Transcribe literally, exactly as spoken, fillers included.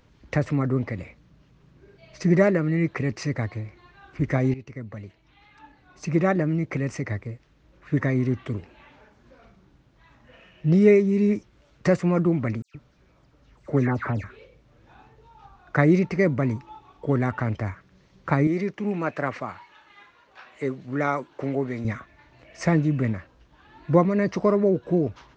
tasuma don kale sigida lamni kiret se kake fika yiri tike bali sigida lamni kiret se kake fika yiri turu niye yiri tasuma don bali ko la kana ka yiri tike bali ko la kanta ka yiri turu matrafa e wula kongo benya sanji bena bomana chokorobo ko